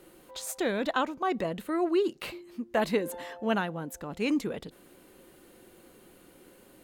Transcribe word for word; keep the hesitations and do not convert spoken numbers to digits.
stirred out of my bed for a week. That is, when I once got into it.